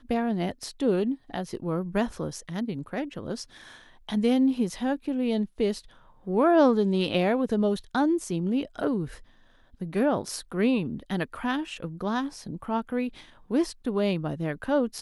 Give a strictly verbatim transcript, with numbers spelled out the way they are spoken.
The baronet stood, as it were, breathless and incredulous, and then his Herculean fist whirled in the air with a most unseemly oath. The girls screamed, and a crash of glass and crockery, whisked away by their coats,